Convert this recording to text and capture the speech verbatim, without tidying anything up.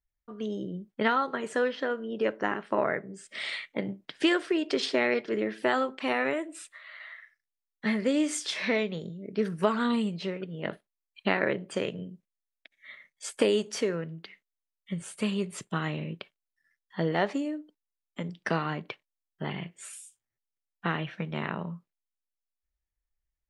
Me in all my social media platforms. And feel free to share it with your fellow parents. And this journey, divine journey of parenting, stay tuned and stay inspired. I love you and God bless. Bye for now.